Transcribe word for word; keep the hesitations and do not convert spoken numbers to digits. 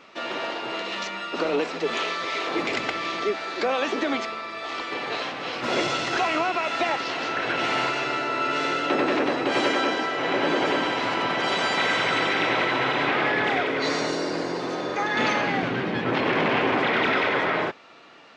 You gotta listen to me. You, you gotta listen to me. Going on my best.